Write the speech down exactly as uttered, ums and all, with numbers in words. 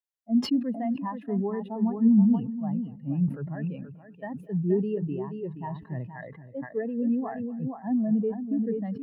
And two percent cash rewards on what you need, like paying for parking. That's the beauty of the Active Cash credit card. It's ready when you are, with unlimited two percent